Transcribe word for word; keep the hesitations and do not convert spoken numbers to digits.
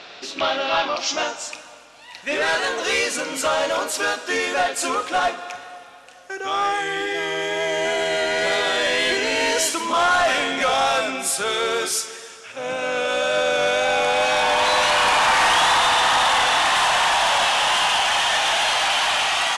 Ich meine Reim auf Schmerz. Wir werden Riesen sein, uns wird die Welt zu klein. Dein ist mein ganzes